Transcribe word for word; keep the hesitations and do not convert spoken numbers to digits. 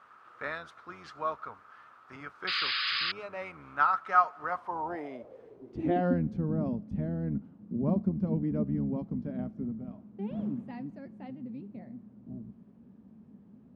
Fans, please welcome the official T N A knockout referee, Taryn Terrell. Taryn, welcome to O V W and welcome to After the Bell. Thanks. I'm so excited to be here.